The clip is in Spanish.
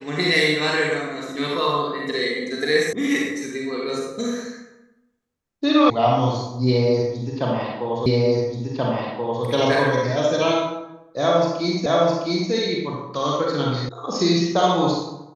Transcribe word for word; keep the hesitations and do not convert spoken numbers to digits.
Morir ahí en el barrio no, no, si no jugamos entre, entre tres, ese tipo de cosas. Pero jugamos diez de chamacos, diez de chamacos, o que las competencias eran, éramos quince, éramos quince y por todo el fraccionamiento. No, sí, sí estábamos